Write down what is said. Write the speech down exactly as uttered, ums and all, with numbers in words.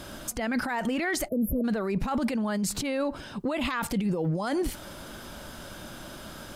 Democrat leaders and some of the Republican ones too would have to do the one thing